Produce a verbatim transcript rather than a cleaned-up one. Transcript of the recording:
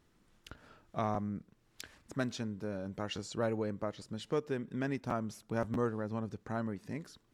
Um, it's mentioned uh, in Parshas right away in Parshas Mishpatim. Many times we have murder as one of the primary things.